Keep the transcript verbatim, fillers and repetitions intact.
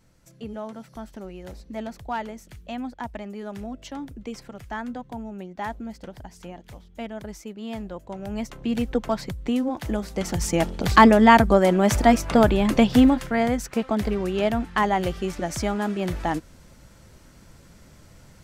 y logros construidos, de los cuales hemos aprendido mucho, disfrutando con humildad nuestros aciertos, pero recibiendo con un espíritu positivo los desaciertos. A lo largo de nuestra historia, tejimos redes que contribuyeron a la legislación ambiental,